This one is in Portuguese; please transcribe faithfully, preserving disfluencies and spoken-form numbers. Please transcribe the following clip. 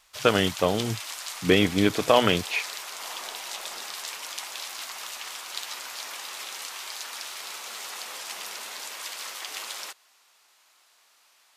também, então bem-vindo totalmente.